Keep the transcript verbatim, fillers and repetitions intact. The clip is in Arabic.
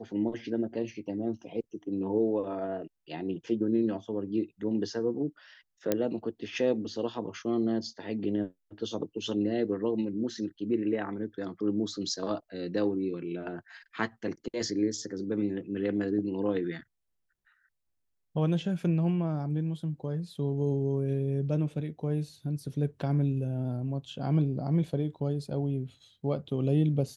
في الماتش ده ما كانش تمام في حته ان هو يعني في جونين يعتبر جي- جون بسببه. فلا ما كنتش شايف بصراحه برشلونه انها تستحق انها تصعد وتوصل النهائي بالرغم من الموسم الكبير اللي هي عملته يعني طول الموسم، سواء دوري ولا حتى الكاس اللي لسه كسبان من من ريال مدريد من قريب يعني. هو انا شايف ان هم عاملين موسم كويس و- وبنوا فريق كويس. هانس فليك عامل آه، ماتش عامل عامل فريق كويس قوي في وقت قليل، بس